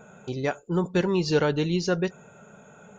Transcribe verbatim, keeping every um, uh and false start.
famiglia non permisero ad Elizabeth